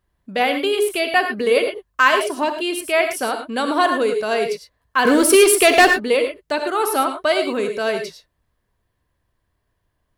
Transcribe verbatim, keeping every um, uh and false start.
Bandy स्केटक blade ice hockey स्केटसँ नमहर होइत अछि आ रूसी स्केटक ब्लेड तकरोसँ पैघ होइत अछि।